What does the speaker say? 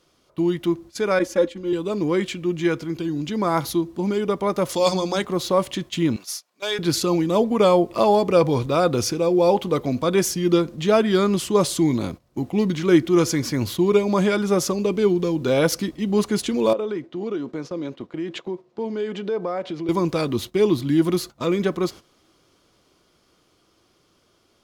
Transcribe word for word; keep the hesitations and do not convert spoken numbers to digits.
gratuito será às sete e meia da noite do dia trinta e um de março, por meio da plataforma Microsoft Teams. Na edição inaugural, a obra abordada será o Alto da Compadecida, de Ariano Suassuna. O Clube de Leitura Sem Censura é uma realização da B U da UDESC e busca estimular a leitura e o pensamento crítico por meio de debates levantados pelos livros, além de aproximar